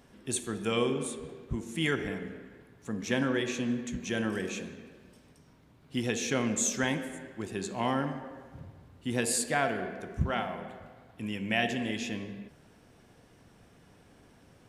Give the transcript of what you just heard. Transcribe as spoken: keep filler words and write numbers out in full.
is for those who fear him from generation to generation. He has shown strength with his arm. He has scattered the proud in the imagination.